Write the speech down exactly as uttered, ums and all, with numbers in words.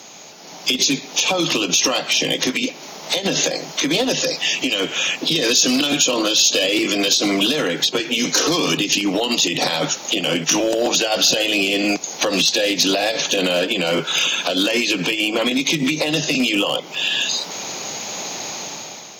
it's a total abstraction. It could be anything. It could be anything. You know, yeah, there's some notes on the stave and there's some lyrics, but you could, if you wanted, have, you know, dwarves abseiling in from stage left and a, you know, a laser beam. I mean, it could be anything you like.